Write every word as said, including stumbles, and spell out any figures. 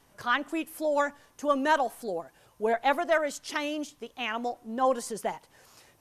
concrete floor to a metal floor. Wherever there is change, the animal notices that.